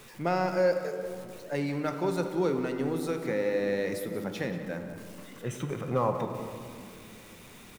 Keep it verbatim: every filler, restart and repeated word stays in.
Ma eh, hai una cosa tu e una news che è stupefacente. È stupefacente, no, po-